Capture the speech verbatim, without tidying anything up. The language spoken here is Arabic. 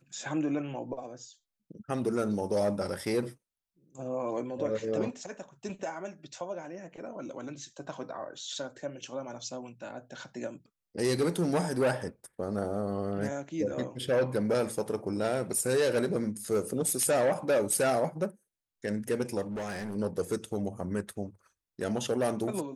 بس الحمد لله الموضوع بس. الحمد لله الموضوع عدى على خير. اه الموضوع. طب آه، انت ساعتها كنت انت عملت بتتفرج عليها كده ولا ولا انت سبتها تاخد ع- تشتغل تكمل شغلها مع نفسها وانت قعدت خدت جنب؟ هي جابتهم واحد واحد فأنا يا اكيد أكيد اه. مش هقعد جنبها الفترة كلها، بس هي غالبا في, في نص ساعة واحدة أو ساعة واحدة كانت جابت الأربعة يعني ونظفتهم وحمتهم. يعني ما شاء الله عندهم حلو